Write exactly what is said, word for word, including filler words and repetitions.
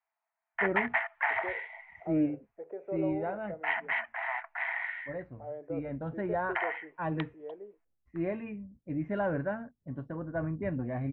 Pero si, si dan por eso, ver, entonces, si entonces si ya al si, si Eli si Eli dice la verdad, entonces vos te estás mintiendo, ya es